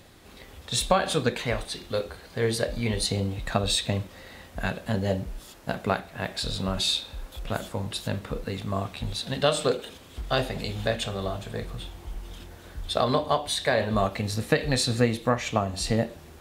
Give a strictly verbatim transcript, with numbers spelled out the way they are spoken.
Despite sort of the chaotic look, there is that unity in your colour scheme, and, and then that black acts as a nice platform to then put these markings, and it does look, I think, even better on the larger vehicles. So I'm not upscaling the markings. The thickness of these brush lines here